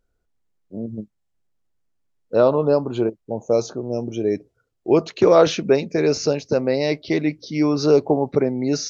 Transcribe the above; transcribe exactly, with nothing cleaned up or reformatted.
Uhum. É, eu não lembro direito, confesso que eu não lembro direito. Outro que eu acho bem interessante também é aquele que usa como premissa